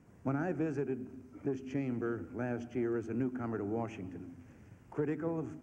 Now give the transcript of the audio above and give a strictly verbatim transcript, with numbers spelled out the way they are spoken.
When I visited this chamber last year as a newcomer to Washington, critical of